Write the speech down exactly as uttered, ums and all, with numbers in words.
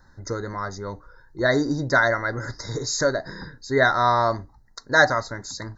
Joe DiMaggio. Yeah, he, he died on my birthday. So that so yeah, um, that's also interesting.